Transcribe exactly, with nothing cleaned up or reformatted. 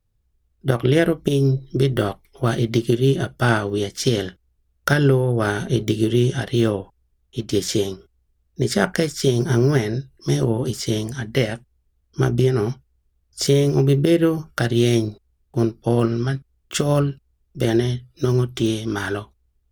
dok lyeto piny bidok wa i digri apar wi acel ka luwo wa i digri aryo i dyeceng. Ni cakke ceng angwen me o i ceng adek mabino, ceng obibedo ka ryeny kun pol macol bene nwongo tye malo.